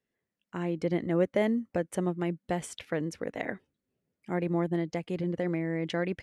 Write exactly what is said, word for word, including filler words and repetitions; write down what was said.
I didn't know it then, but some of my best friends were there. Already more than a decade into their marriage, already